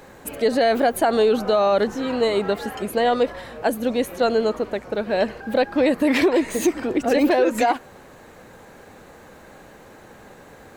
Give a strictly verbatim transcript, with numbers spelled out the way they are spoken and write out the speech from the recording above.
Że wracamy już do rodziny i do wszystkich znajomych, a z drugiej strony no to tak trochę brakuje tego Meksyku i ciepełka.